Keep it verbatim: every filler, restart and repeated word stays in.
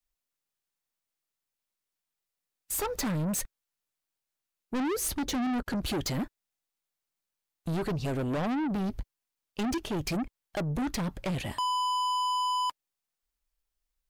Sometimes, when you switch on your computer, you can hear a long beep indicating a boot up error.